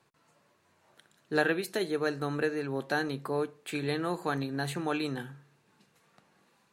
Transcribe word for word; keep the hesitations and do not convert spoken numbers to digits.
La revista lleva el nombre del botánico chileno Juan Ignacio Molina.